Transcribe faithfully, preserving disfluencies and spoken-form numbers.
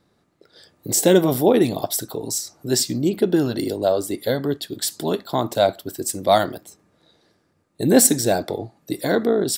Instead of avoiding obstacles, this unique ability allows the airbird to exploit contact with its environment. In this example, the airbird is